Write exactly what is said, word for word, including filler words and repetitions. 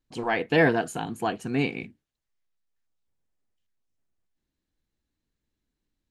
right there, that sounds like to me.